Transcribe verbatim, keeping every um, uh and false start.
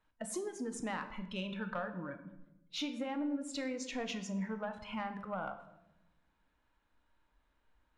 As soon as Miss Mapp had gained her garden room, she examined the mysterious treasures in her left-hand glove.